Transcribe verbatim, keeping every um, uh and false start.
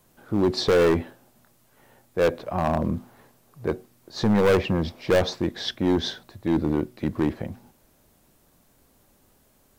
who would say that um, that simulation is just the excuse to do the debriefing.